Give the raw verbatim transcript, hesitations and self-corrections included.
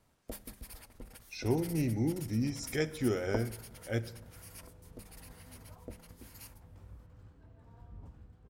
Show me movie schedule at